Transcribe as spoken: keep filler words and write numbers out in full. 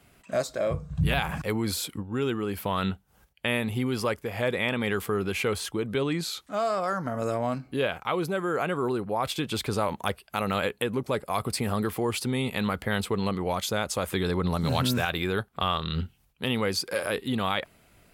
That's dope. Yeah, it was really, really fun. And he was like the head animator for the show Squidbillies. Oh, I remember that one. Yeah, I was never, I never really watched it just because I, like, I don't know, it, it looked like Aqua Teen Hunger Force to me, and my parents wouldn't let me watch that, so I figured they wouldn't let me watch mm-hmm. that either. Um, anyways, uh, you know, I,